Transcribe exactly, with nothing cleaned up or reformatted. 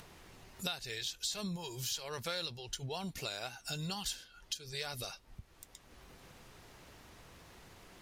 That is, some moves are available to one player and not to the other.